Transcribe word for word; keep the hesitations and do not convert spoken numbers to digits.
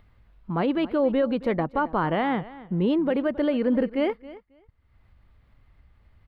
My வைக்க உபயோகிச்ச டப்பா பாரு, மீன் வடிவத்துல இருந்திருக்கு.